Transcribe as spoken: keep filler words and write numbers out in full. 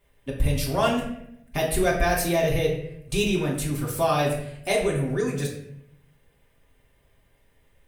The pinch run, had two at-bats he had to hit. Didi went two for five. Edwin, who really just